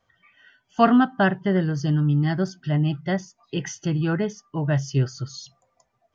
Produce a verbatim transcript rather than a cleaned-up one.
Forma parte de los denominados planetas exteriores o gaseosos.